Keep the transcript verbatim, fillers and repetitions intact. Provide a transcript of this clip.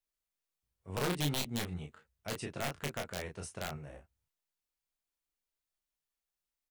Вроде не дневник, а тетрадка какая-то странная.